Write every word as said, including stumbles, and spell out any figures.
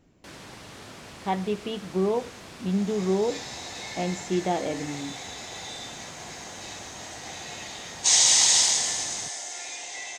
Country Peak Grove, Hindu Road, and Cedar Avenue.